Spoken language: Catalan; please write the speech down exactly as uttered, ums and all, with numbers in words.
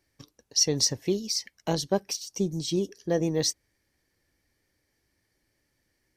Sense fills, es va extingir la dinastia.